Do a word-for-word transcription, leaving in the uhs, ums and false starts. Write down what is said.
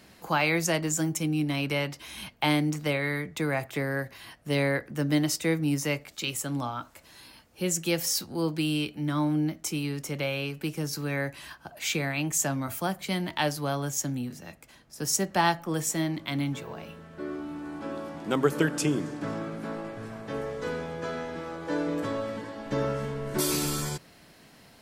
choirs at Islington United and their director, their the Minister of Music, Jason Locke. His gifts will be known to you today because we're sharing some reflection as well as some music. So sit back, listen, and enjoy. Number thirteen.